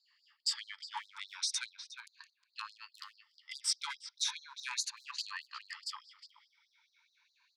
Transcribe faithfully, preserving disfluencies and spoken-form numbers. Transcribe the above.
It's going to